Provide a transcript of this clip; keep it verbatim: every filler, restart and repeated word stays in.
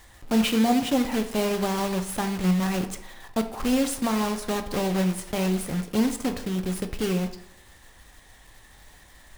When she mentioned her farewell of Sunday night, a queer smile swept over his face and instantly disappeared.